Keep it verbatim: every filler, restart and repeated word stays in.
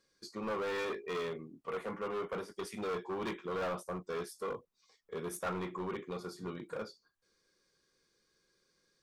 Es que uno ve, eh, por ejemplo, a mí me parece que el cine de Kubrick logra bastante esto, eh, de Stanley Kubrick, no sé si lo ubicas.